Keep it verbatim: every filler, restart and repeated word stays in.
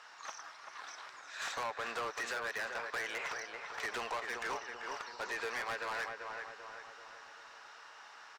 सो आपण ज्योतीच्या घरी आता पहिले तिथून कॉफी पिऊ, तिथून मी माझ्या माझ्या